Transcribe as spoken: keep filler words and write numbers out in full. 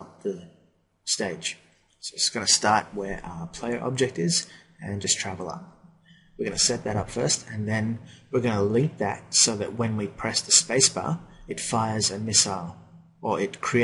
the stage. So it's going to start where our player object is and just travel up. We're going to set that up first, and then we're going to link that so that when we press the spacebar, it fires a missile, or it creates